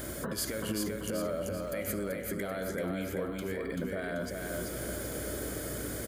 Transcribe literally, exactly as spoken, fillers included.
The schedule, uh, thankfully, like the guys that we've worked with in the past,